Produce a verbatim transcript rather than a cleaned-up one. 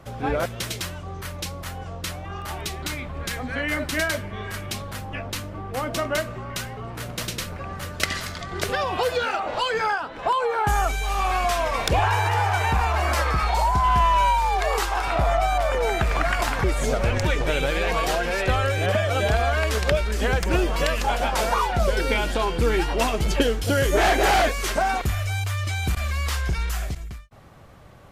See that? Come see him, kid. Want some, man? Oh yeah! Oh yeah! Oh yeah! Bear counts on three. One, two, three.